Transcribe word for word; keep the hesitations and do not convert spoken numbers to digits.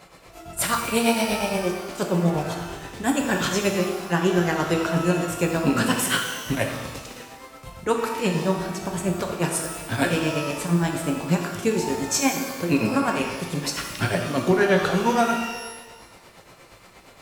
さあ、えー、ちょっともう何から始めてらいいのやらという感じなんですけれども、うん、片木さん、はい、ろくてんよんはちパーセント 安、はい、えー、さんまんせんごひゃくきゅうじゅういちえんというところまでやってきました。うん、はい、まあ、これね、株が